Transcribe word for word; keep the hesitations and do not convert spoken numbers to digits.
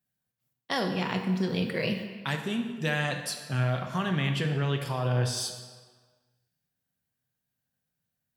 Oh, yeah, I completely agree. I think that uh, Haunted Mansion really caught us